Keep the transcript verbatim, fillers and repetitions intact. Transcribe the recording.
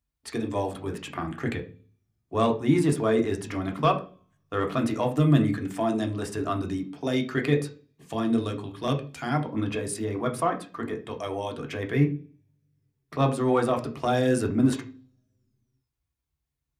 to get involved with Japan Cricket? Well, the easiest way is to join a club. There are plenty of them, and you can find them listed under the Play Cricket, Find a Local Club tab on the J C A website, cricket dot O R dot J P. Clubs are always after players, administrators,